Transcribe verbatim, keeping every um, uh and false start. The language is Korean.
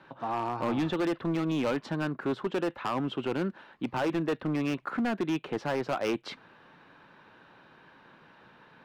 아. 어, 윤석열 대통령이 열창한 그 소절의 다음 소절은 이 바이든 대통령의 큰아들이 개사해서 애칭